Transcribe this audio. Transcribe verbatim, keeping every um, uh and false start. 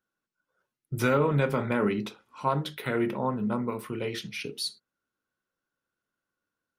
Though never married, Hunt carried on a number of relationships.